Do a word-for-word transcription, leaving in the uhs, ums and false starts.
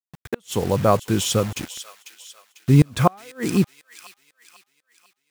epistle about this subject. The entire